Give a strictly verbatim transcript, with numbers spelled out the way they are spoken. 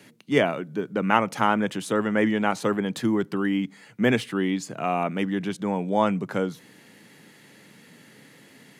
yeah, the, the amount of time that you're serving. Maybe you're not serving in two or three ministries. Uh, maybe you're just doing one because